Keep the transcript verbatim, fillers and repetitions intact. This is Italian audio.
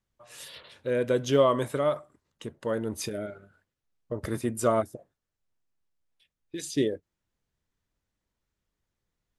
eh, da geometra che poi non si è concretizzata. Sì, sì,